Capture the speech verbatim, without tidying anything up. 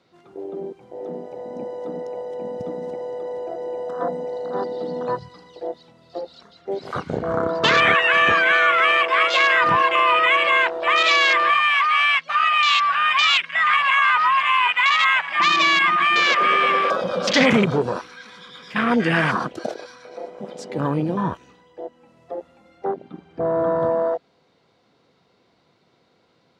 Steady, boy. Calm down. What's going on?